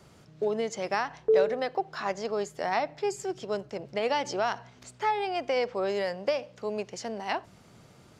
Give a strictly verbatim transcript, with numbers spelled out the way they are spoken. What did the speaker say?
오늘 제가 여름에 꼭 가지고 있어야 할 필수 기본템 네 가지와 스타일링에 대해 보여드렸는데 도움이 되셨나요?